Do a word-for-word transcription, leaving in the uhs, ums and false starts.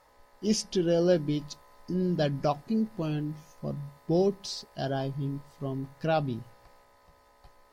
East Railay Beach is the docking point for boats arriving from Krabi.